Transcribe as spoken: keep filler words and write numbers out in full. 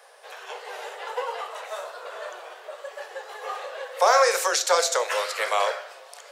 Finally, the first Touchstone phones came out.